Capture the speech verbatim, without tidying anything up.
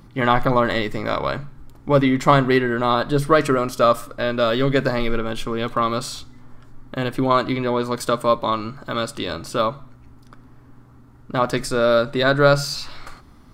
You're not going to learn anything that way. Whether you try and read it or not, just write your own stuff, and uh, you'll get the hang of it eventually, I promise. And if you want, you can always look stuff up on M S D N. So now it takes uh, the address.